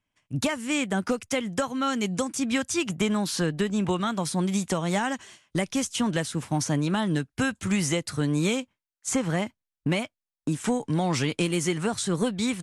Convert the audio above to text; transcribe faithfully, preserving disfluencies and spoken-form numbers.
Gavé d'un cocktail d'hormones et d'antibiotiques, dénonce Denis Baumin dans son éditorial, la question de la souffrance animale ne peut plus être niée. C'est vrai, mais il faut manger. Et les éleveurs se rebivent